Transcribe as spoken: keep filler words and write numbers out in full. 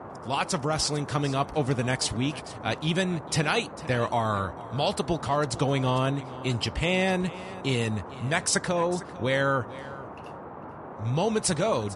Lots of wrestling coming up over the next week. Uh, even tonight, there are multiple cards going on in Japan, in Mexico, where moments ago,